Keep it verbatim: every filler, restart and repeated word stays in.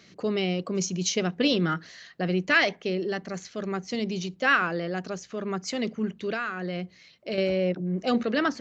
come come si diceva prima, la verità è che la trasformazione digitale, la trasformazione culturale, ehm, è un problema